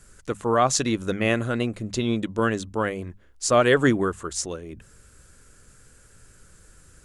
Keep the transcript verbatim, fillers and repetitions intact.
The ferocity of the manhunting continuing to burn his brain, sought everywhere for Slade.